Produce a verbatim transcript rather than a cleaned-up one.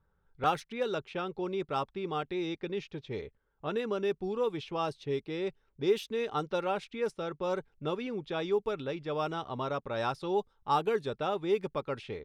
રાષ્ટ્રીય લક્ષ્યાંકોની પ્રાપ્તિ માટે એકનિષ્ઠ છે અને મને પૂરો વિશ્વાસ છે કે દેશને આંતરરાષ્ટ્રીય સ્તર પર નવી ઊંચાઈઓ પર લઈ જવાના અમારા પ્રયાસો આગળ જતા વેગ પકડશે.